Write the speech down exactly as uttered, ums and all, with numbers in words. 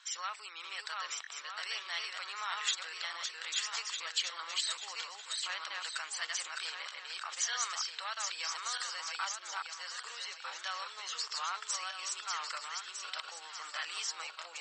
силовыми методами. Наверное, они понимали, что это может привести к плачевному исходу, поэтому до конца терпели. А в целом о ситуации я могу сказать одно. Грузия повидала множество акций и митингов, но такого вандализма и